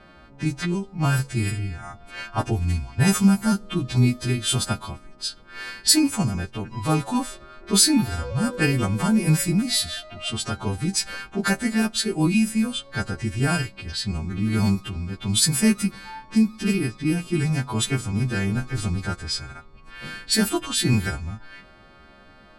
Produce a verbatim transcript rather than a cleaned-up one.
Τίτλο «Μαρτυρία» από μνημονεύματα του Δημήτρη Σωστακόβιτς. Σύμφωνα με τον Βαλκόφ, το σύγγραμμα περιλαμβάνει ενθυμίσεις του Σωστακόβιτς που κατέγραψε ο ίδιος κατά τη διάρκεια συνομιλιών του με τον συνθέτη την τριετία χίλια εννιακόσια εβδομήντα ένα εβδομήντα τέσσερα. Σε αυτό το σύγγραμμα